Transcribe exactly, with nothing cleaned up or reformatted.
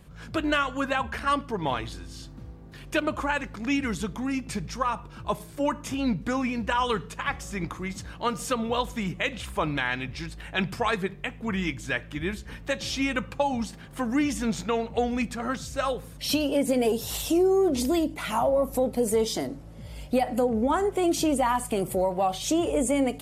but not without compromises. Democratic leaders agreed to drop a fourteen billion dollars tax increase on some wealthy hedge fund managers and private equity executives that she had opposed for reasons known only to herself. She is in a hugely powerful position. Yet the one thing she's asking for while she is in the